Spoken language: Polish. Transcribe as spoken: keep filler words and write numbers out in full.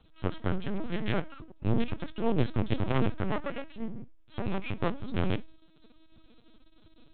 W podstawie mówienia mówi się o tych trudnych, skomplikowanych tematach, jak są na przykład zmiany